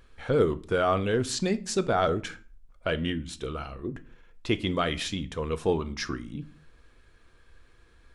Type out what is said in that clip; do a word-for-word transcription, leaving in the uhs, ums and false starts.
"Hope there are no snakes about," I mused aloud, taking my seat on a fallen tree.